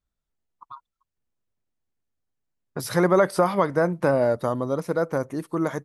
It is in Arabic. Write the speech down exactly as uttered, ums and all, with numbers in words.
بس خلي بالك صاحبك ده انت بتاع المدرسة ده انت هتلاقيه في كل حتة.